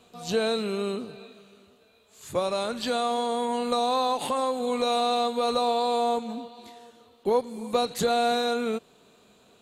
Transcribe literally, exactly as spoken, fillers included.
جل فرجا لا حول ولا قوة